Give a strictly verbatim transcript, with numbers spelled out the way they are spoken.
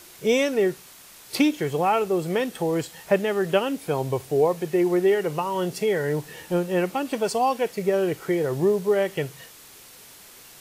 And their teachers, a lot of those mentors had never done film before, but they were there to volunteer. And, and a bunch of us all got together to create a rubric, and